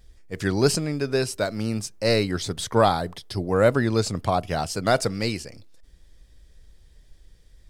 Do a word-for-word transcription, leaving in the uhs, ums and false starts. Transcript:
If you're listening to this, that means, A, you're subscribed to wherever you listen to podcasts, and that's amazing.